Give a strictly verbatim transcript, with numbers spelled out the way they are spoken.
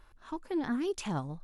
How can I tell?